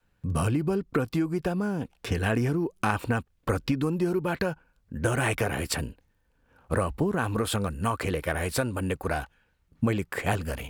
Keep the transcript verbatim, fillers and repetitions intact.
Volleyball प्रतियोगितामा खेलाडीहरू आफ्ना प्रतिद्वन्द्वीहरूबाट डराएका रहेछन् र पो राम्रोसँग नखेलेका रहेछन् भन्ने कुरा मैले ख्याल गरेँ।